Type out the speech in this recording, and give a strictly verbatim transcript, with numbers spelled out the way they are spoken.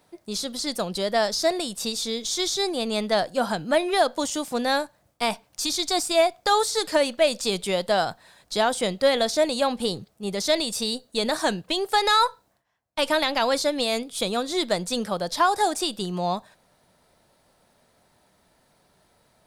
你是不是总觉得生理期时湿湿黏黏的，又很闷热不舒服呢？哎，其实这些都是可以被解决的，只要选对了生理用品，你的生理期也能很缤纷哦。爱康凉感卫生棉选用日本进口的超透气底膜，